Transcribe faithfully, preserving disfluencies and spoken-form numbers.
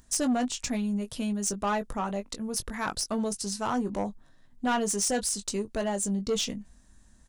So much training that came as a byproduct and was perhaps almost as valuable, not as a substitute but as an addition.